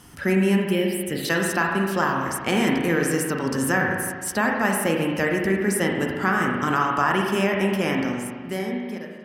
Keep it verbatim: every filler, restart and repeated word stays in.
Premium gifts to show-stopping flowers and irresistible desserts. Start by saving thirty-three percent with Prime on all body care and candles. Then get a